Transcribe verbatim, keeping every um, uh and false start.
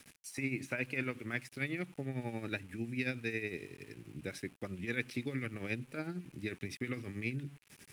Sí, ¿sabes qué? Lo que más extraño es como las lluvias de, de hace, cuando yo era chico en los noventa y al principio de los dos mil,